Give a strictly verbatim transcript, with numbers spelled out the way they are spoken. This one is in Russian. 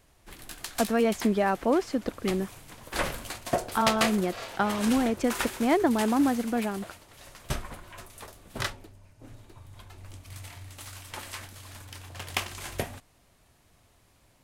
А твоя семья полностью туркмены? А, нет. А, мой отец туркмен, а моя мама азербайджанка.